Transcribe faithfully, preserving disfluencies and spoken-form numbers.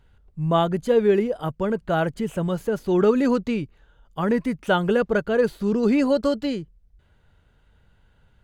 मागच्या वेळी आपण कारची समस्या सोडवली होती आणि ती चांगल्या प्रकारे सुरूही होत होती.